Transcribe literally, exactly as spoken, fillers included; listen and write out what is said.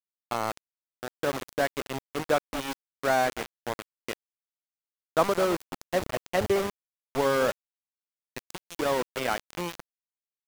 Uh, so second inductees, drag, and performance. Some of those attending were the C E O of A I T,